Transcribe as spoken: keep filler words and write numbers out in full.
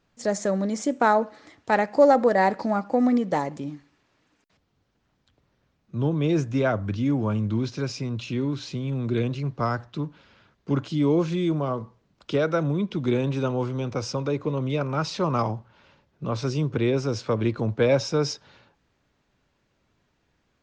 administração municipal para colaborar com a comunidade. No mês de abril, a indústria sentiu, sim, um grande impacto, porque houve uma queda muito grande da movimentação da economia nacional. Nossas empresas fabricam peças